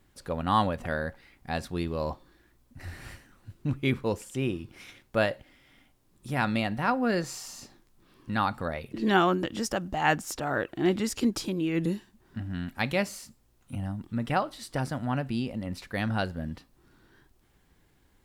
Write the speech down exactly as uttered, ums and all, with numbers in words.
what's going on with her, as we will we will see. But yeah, man, that was not great. No, just a bad start, and it just continued. Mm-hmm. I guess, you know, Miguel just doesn't want to be an Instagram husband.